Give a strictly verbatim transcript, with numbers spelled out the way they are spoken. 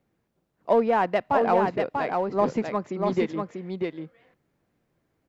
Oh yeah, that part oh, I was yeah, that part like I was lost six like, marks immediately. Lost six marks immediately.